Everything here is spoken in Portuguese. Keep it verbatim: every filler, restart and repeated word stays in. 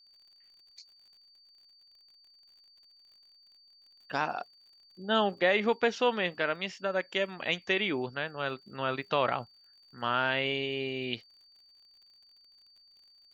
Ca- Não, é em João Pessoa mesmo, cara. A minha cidade aqui é, é interior, né? Não é, não é litoral. Mas